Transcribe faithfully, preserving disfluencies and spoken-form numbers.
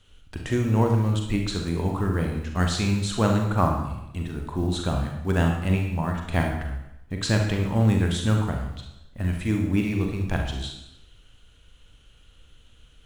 The two northernmost peaks of the Oquirrh Range are seen swelling calmly into the cool sky without any marked character, excepting only their snow crowns and a few weedy-looking patches.